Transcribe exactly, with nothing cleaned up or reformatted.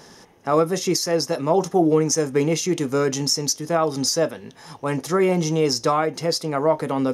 However, she says that multiple warnings have been issued to Virgin since two thousand seven, when three engineers died testing a rocket on the